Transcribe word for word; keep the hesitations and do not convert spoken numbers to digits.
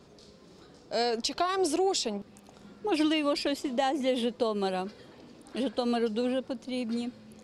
Чекаємо зрушень. Можливо, щось і дасть для Житомира. Житомиру дуже потрібні.